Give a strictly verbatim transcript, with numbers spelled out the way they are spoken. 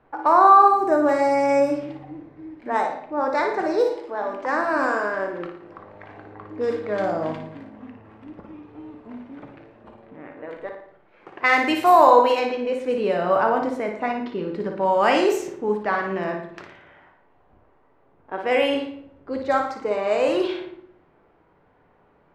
all the way. Right. Well done, Khalif. Well done. Good girl. Well done. And before we end in this video, I want to say thank you to the boys who've done a, a very good job today.